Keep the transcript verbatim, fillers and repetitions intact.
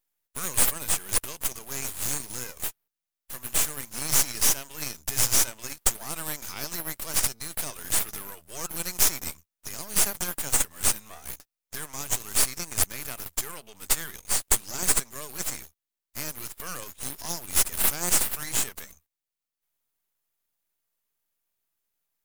Burroughs Furniture is built for the way you live. From ensuring easy assembly and disassembly to honoring highly requested new colors for their award-winning seating, they always have their customers in mind. Their modular seating is made out of durable materials to last and grow with you. And with Burrow, you always get fast, free shipping.